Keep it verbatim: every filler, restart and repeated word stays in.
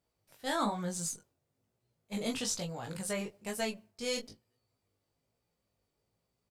film is an interesting one because I because I did